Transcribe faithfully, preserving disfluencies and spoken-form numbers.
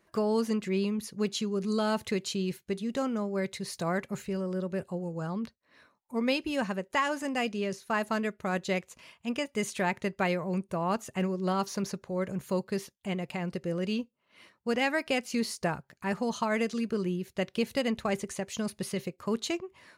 goals and dreams which you would love to achieve, but you don't know where to start or feel a little bit overwhelmed? Or maybe you have a thousand ideas, five hundred projects, and get distracted by your own thoughts and would love some support on focus and accountability. Whatever gets you stuck, I wholeheartedly believe that Gifted and Twice Exceptional specific coaching